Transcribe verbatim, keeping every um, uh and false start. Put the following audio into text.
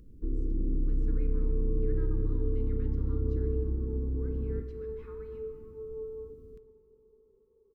With Cerebral, you're not alone in your mental health journey. We're here to empower you.